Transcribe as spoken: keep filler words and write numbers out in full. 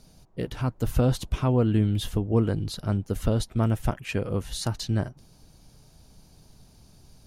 It had the first power looms for woolens and the first manufacture of satinette.